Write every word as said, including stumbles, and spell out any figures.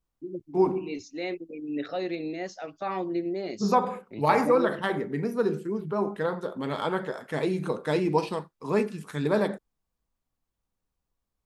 قول. الاسلام ان خير الناس انفعهم للناس. بالظبط. وعايز اقول لك حاجه بالنسبه للفلوس بقى والكلام ده، ما انا انا ك- كاي كاي بشر لغايه، خلي بالك